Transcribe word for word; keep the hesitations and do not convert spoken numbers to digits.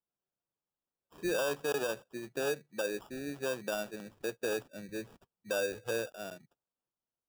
She also was tutored by the series of dancing sisters and this by her aunt.